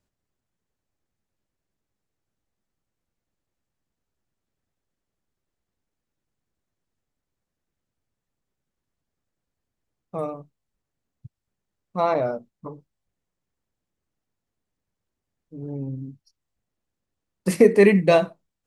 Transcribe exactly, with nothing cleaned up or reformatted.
हाँ हाँ यार। हम्म। ते- तेरी डा